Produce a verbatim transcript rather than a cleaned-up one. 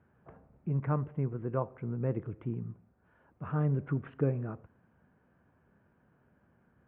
in company with the doctor and the medical team, behind the troops going up.